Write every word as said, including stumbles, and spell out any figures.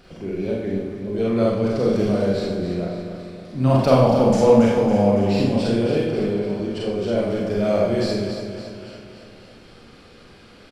prioridad que el gobierno le ha puesto el tema de la seguridad. No estamos conformes como lo dijimos ayer, pero hemos dicho ya reiteradas veces